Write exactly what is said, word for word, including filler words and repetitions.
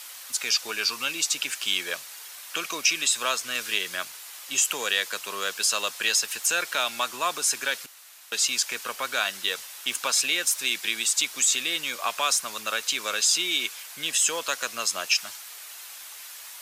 в школе журналистики в Киеве. Только учились в разное время. История, которую описала пресс-офицерка, могла бы сыграть в российской пропаганде и впоследствии привести к усилению опасного нарратива России. Не все так однозначно.